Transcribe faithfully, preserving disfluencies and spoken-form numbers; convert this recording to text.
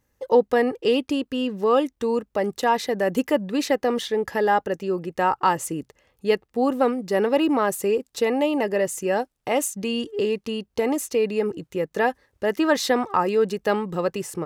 Open ATP world tour पञ्चाशदधिक द्विशतं शृङ्खला प्रतियोगिता आसीत्, यत् पूर्वं जनवरीमासे चेन्नई नगरस्य S D A T tennis stadium इत्यत्र प्रतिवर्षम् आयोजितं भवति स्म।